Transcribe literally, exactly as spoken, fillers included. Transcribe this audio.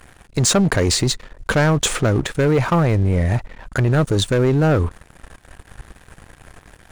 In some cases, clouds float very high in the air and in others very low.